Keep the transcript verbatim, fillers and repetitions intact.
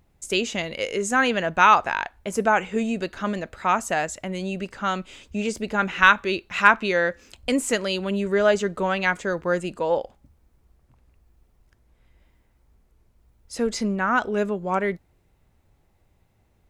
station is not even about that. It's about who you become in the process. And then you become, you just become happy, happier instantly when you realize you're going after a worthy goal. So to not live a watered